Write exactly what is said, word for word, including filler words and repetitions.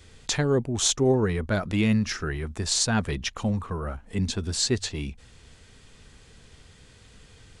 Terrible story about the entry of this savage conqueror into the city.